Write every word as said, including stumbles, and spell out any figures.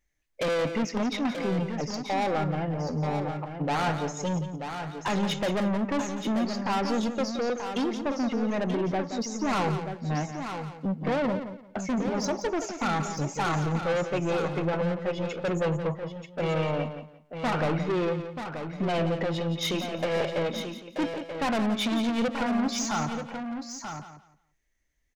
É, principalmente na clínica, na escola, né, no, no, na faculdade, assim, a gente pega muitas, muitos casos de pessoas em situação de vulnerabilidade social, né? Então, assim, não são coisas fáceis, sabe? Então eu peguei, eu pegava muita gente, por exemplo, é, com H I V, né? Muita gente, é, é, que, cara, não tinha dinheiro para almoçar.